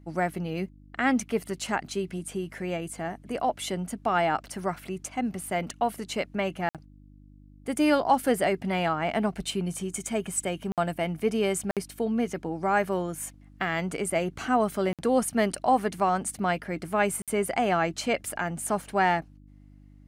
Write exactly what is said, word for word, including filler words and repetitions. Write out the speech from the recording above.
revenue and give the ChatGPT creator the option to buy up to roughly ten percent of the chip maker. The deal offers OpenAI an opportunity to take a stake in one of NVIDIA's most formidable rivals, and is a powerful endorsement of Advanced Micro Devices' A I chips and software.